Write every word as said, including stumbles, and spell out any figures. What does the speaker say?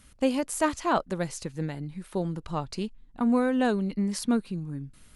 They had sat out the rest of the men who formed the party and were alone in the smoking room.